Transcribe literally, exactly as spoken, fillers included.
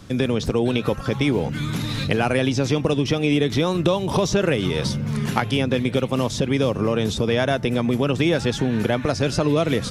de nuestro único objetivo. En la realización, producción y dirección, don José Reyes. Aquí ante el micrófono, servidor Lorenzo de Ara. Tengan muy buenos días, es un gran placer saludarles.